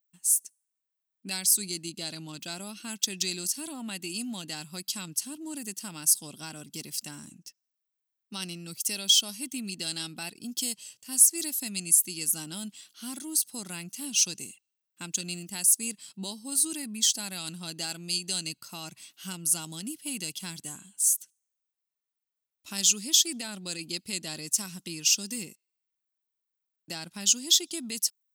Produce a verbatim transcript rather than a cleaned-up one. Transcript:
است. در سوی دیگر ماجرا هرچه جلوتر آمده این مادرها کمتر مورد تمسخر قرار گرفتند. من این نکته را شاهدی می‌دانم بر اینکه تصویر فمینیستی زنان هر روز پررنگ‌تر شده. همچنین این تصویر با حضور بیشتر آنها در میدان کار همزمانی پیدا کرده است. پژوهشی درباره پدر تحقیر شده. در پژوهشی که به